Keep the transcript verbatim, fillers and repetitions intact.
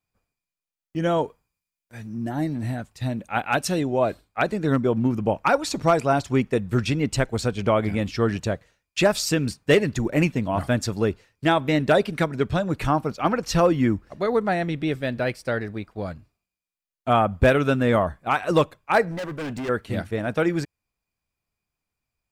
You know, nine and a half, ten. I, I tell you what, I think they're going to be able to move the ball. I was surprised last week that Virginia Tech was such a dog yeah. against Georgia Tech. Jeff Sims, they didn't do anything no. offensively. Now, Van Dyke and company, they're playing with confidence. I'm going to tell you. Where would Miami be if Van Dyke started week one? Uh, better than they are. I, look, I've never been a D'Eriq King yeah. fan. I thought he was